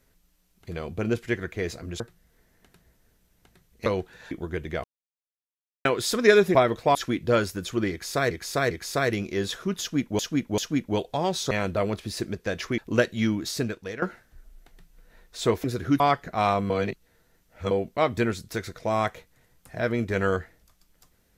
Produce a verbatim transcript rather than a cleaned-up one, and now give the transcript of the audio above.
You know, but in this particular case, I'm just... So, we're good to go. Now, some of the other things five o'clock Suite does that's really exciting, exciting, exciting is Hootsuite will, Suite will, Suite will also, and uh, once we submit that tweet, let you send it later. So, things at Hootsuite, um, oh, oh, dinner's at six o'clock, having dinner,